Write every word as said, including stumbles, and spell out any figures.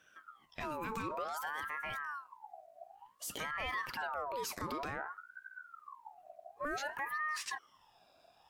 Skoro jak nie był blisko mnie, może powinniście